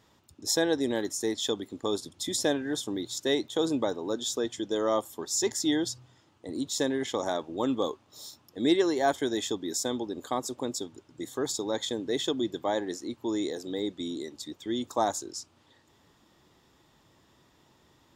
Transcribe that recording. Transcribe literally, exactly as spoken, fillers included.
The Senate of the United States shall be composed of two senators from each state, chosen by the legislature thereof for six years, and each senator shall have one vote. Immediately after they shall be assembled in consequence of the first election, they shall be divided as equally as may be into three classes.